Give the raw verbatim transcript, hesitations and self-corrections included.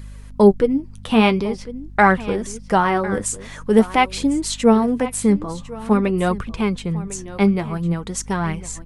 Open, candid, artless, guileless, with affection strong but simple, forming no pretensions, and knowing no disguise.